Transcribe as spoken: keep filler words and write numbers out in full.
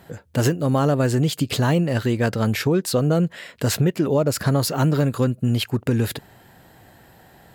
Da sind normalerweise nicht die kleinen Erreger dran schuld, sondern das Mittelohr, das kann aus anderen Gründen nicht gut belüftet.